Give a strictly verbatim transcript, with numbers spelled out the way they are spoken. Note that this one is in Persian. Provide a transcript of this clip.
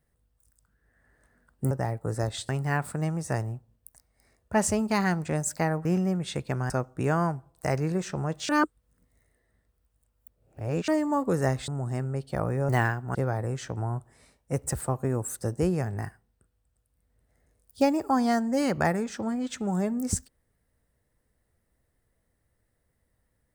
در گذشته این حرف رو نمیزنیم. پس این که همجنسگرا دلیل نمیشه که من حساب بیام. دلیل شما چیه؟ برای ما گذشته مهمه که آیا نه ما برای شما اتفاقی افتاده یا نه. یعنی آینده برای شما هیچ مهم نیست.